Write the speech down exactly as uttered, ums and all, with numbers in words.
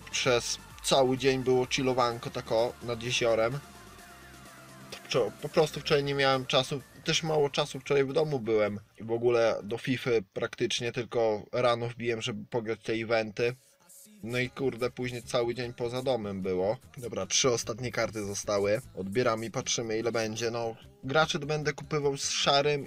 przez cały dzień było chillowanko tako nad jeziorem. To po prostu wczoraj nie miałem czasu, też mało czasu wczoraj w domu byłem i w ogóle do FIFA praktycznie tylko rano wbiłem, żeby pograć te eventy. No i kurde, później cały dzień poza domem było. Dobra, trzy ostatnie karty zostały. Odbieramy i patrzymy ile będzie. No, graczy to będę kupował z szarym